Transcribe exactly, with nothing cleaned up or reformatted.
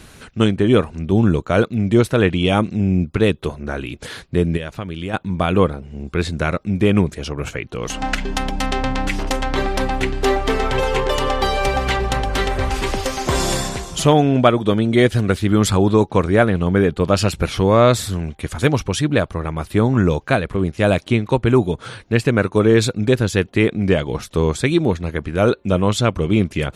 no interior dun local de hostalería preto dali. Dende a familia valoran presentar denuncias sobre os feitos. Son Baruch Domínguez recibe un saúdo cordial en nome de todas as persoas que facemos posible a programación local e provincial aquí en Cope Lugo neste mércores dezasete de agosto. Seguimos na capital da nosa provincia.